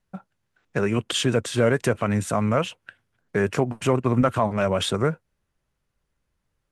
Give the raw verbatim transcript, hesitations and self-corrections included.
ya da yurt dışıyla ticaret yapan insanlar e, çok zor durumda kalmaya başladı.